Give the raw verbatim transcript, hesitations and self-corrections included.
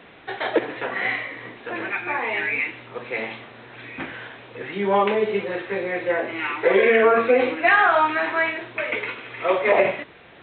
Okay. If you want me to, just figure it out. Are you going to sleep? No, I'm not going to sleep. Okay.